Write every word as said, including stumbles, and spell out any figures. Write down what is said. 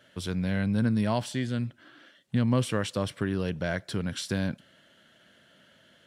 was in there. And then in the off season, you know, most of our stuff's pretty laid back to an extent.